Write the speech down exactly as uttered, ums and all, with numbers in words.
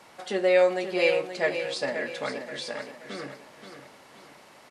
After they only gave ten percent or twenty percent. Hmm.